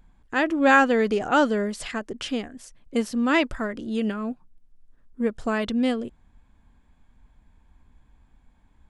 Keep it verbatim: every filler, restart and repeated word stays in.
I'd rather the others had the chance. It's my party, you know, replied Millie.